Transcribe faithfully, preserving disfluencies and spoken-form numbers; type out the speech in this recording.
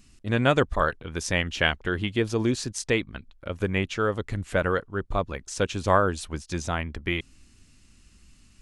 In another part of the same chapter, he gives a lucid statement of the nature of a confederate republic such as ours was designed to be.